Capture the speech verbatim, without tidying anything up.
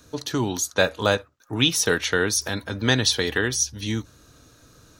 tools that let researchers and administrators view